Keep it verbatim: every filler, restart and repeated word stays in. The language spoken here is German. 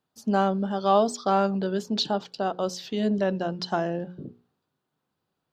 Es nahmen herausragende Wissenschaftler aus vielen Ländern teil.